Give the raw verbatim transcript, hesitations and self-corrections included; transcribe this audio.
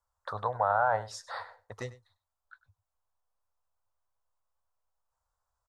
tudo mais. E tem,